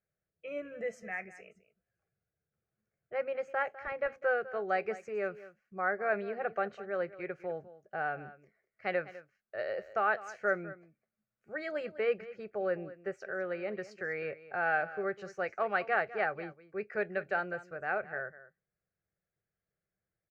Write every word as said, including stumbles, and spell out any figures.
in this magazine. I mean, is that kind of the, the legacy of Margot? I mean, you had a bunch of really beautiful um, kind of uh, thoughts from really big people in this early industry uh, who were just like, oh my God, yeah, we, we couldn't have done this without her.